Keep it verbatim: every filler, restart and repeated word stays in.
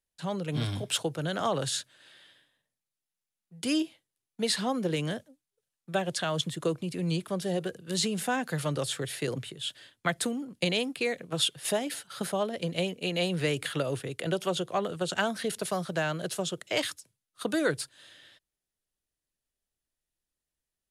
Mishandeling met mm. kopschoppen en alles. Die mishandelingen waren trouwens natuurlijk ook niet uniek, want we, hebben, we zien vaker van dat soort filmpjes. Maar toen, in één keer, was vijf gevallen in één, in één week, geloof ik. En dat was ook alle, was aangifte van gedaan. Het was ook echt gebeurd.